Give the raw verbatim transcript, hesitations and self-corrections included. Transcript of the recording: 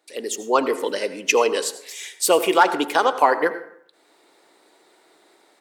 And it's wonderful to have you join us. So if you'd like to become a partner,